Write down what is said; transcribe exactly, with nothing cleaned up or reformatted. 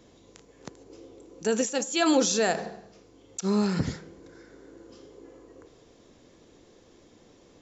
Да ты совсем уже. Ой.